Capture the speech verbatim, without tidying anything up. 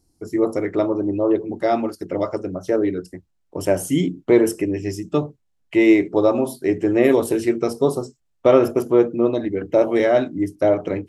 Recibo hasta reclamos de mi novia, como que, amor, es que trabajas demasiado. Y yo, es que, o sea, sí, pero es que necesito que podamos eh, tener o hacer ciertas cosas para después poder tener una libertad real y estar tranquilo